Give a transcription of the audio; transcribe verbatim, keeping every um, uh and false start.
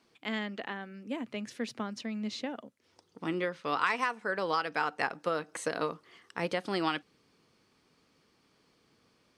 And um, yeah, thanks for sponsoring the show. Wonderful. I have heard a lot about that book, so I definitely want to